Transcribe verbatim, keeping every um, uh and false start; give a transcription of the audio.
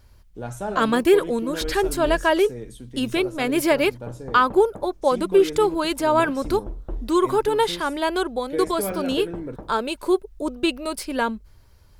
আমাদের অনুষ্ঠান চলাকালীন ইভেন্ট ম্যানেজারের আগুন ও পদপিষ্ট হয়ে যাওয়ার মতো দুর্ঘটনা সামলানোর বন্দোবস্ত নিয়ে আমি খুব উদ্বিগ্ন ছিলাম।